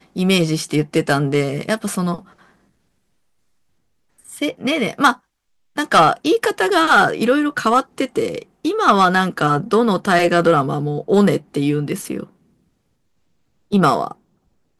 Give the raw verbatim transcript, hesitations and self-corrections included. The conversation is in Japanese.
イメージして言ってたんで、やっぱその、せ、ねえねえ、まあ、なんか言い方がいろいろ変わってて、今はなんかどの大河ドラマもオネって言うんですよ。今は。